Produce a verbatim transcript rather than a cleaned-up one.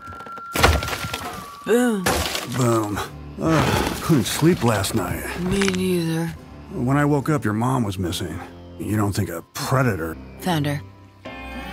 Boom. Boom. Ugh, couldn't sleep last night. Me neither. When I woke up, your mom was missing. You don't think a predator... Found her.